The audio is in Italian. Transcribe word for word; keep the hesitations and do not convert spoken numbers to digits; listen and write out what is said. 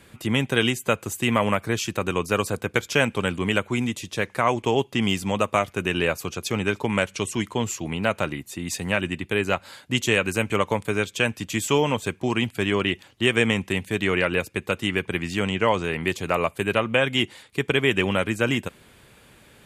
Mentre l'Istat stima una crescita dello zero virgola sette per cento nel duemilaquindici, c'è cauto ottimismo da parte delle associazioni del commercio sui consumi natalizi. I segnali di ripresa, dice ad esempio la Confesercenti, ci sono, seppur inferiori, lievemente inferiori alle aspettative. Previsioni rosee invece dalla Federalberghi, che prevede una risalita